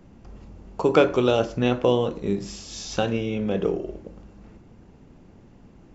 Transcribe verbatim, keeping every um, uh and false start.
Coca Cola Snapple is Sunny Meadow